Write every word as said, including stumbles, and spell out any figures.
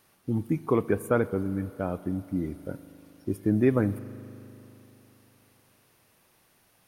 Un piccolo piazzale pavimentato in pietra si estendeva in